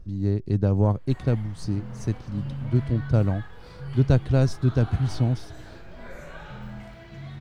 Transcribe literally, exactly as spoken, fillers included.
billets et d'avoir éclaboussé cette ligue de ton talent, de ta classe, de ta puissance.